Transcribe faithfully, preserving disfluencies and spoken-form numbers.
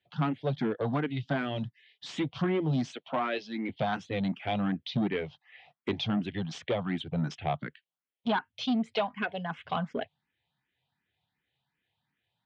conflict, or, or what have you found supremely surprising, fascinating, counterintuitive in terms of your discoveries within this topic? Yeah, teams don't have enough conflict.